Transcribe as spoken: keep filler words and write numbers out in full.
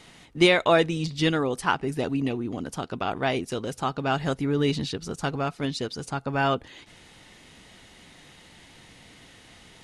there are these general topics that we know we want to talk about, right? So let's talk about healthy relationships. Let's talk about friendships. Let's talk about